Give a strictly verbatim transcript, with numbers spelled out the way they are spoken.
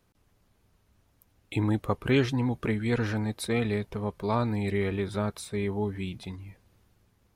И мы по-прежнему привержены цели этого плана и реализации его видения.